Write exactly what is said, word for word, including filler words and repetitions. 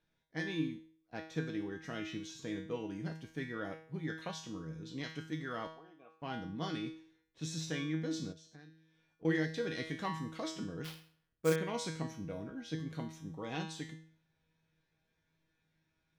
any activity where you're trying to achieve sustainability, you have to figure out who your customer is, and you have to figure out where you're going to find the money to sustain your business and or your activity. It can come from customers, but it can also come from donors. It can come from grants. It can,